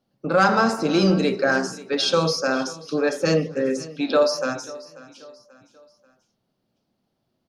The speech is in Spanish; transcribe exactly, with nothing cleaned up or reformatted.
Ramas cilíndricas, vellosas, pubescentes, pilosas.